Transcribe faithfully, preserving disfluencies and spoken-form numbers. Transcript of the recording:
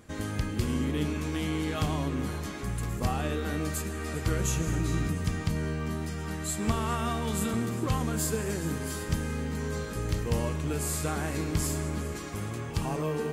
leading me on to violent aggression. Smiles and promises, thoughtless signs, hollow